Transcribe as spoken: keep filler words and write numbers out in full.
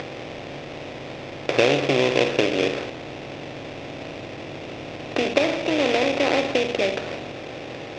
seventeen minutes of reflex. Die besten Momente auf Reflex.